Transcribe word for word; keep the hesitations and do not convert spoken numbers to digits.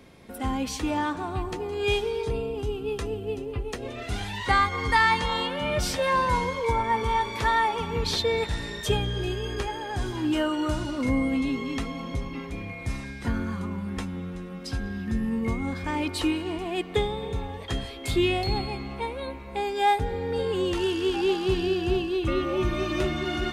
在小雨里，淡淡一笑，我俩开始建立了友谊。到如今，我还觉得甜蜜。